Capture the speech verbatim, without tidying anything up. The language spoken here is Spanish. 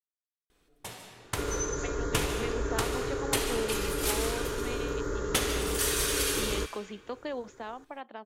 Bueno, me, me gustaba mucho como su uniforme y, y el cosito que usaban para